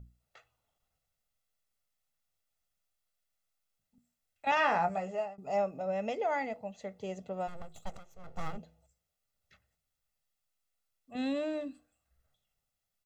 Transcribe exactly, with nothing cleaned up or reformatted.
Ah, mas é, é, é melhor, né? Com certeza, provavelmente está confortável. Hum,